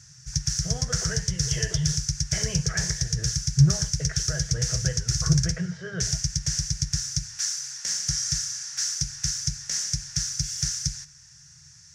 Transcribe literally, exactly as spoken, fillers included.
For the Christian churches, any practices not expressly forbidden could be considered.